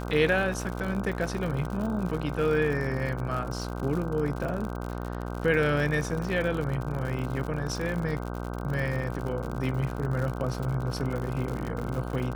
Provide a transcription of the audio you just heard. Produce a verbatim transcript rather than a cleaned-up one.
era exactamente casi lo mismo, un poquito de más curvo y tal, pero en esencia era lo mismo. Y yo con ese me, me tipo, di mis primeros pasos en los celulares y yo, los jueguitos